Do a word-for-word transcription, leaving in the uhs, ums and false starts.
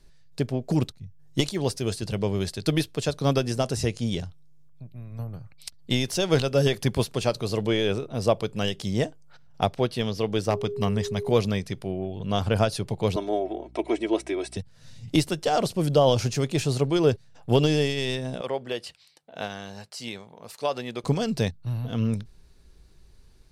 Типу, куртки. Які властивості треба вивести? Тобі спочатку треба дізнатися, які є. Ну, да. І це виглядає, як, типу, спочатку зроби запит на які є, а потім зроби запит на них на кожний, типу, на агрегацію по кожному, по кожній властивості. І стаття розповідала, що чуваки, що зробили, вони роблять е, ці вкладені документи, угу.